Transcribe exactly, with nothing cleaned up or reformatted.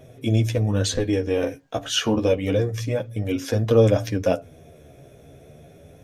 inician una serie de absurda violencia en el centro de la ciudad.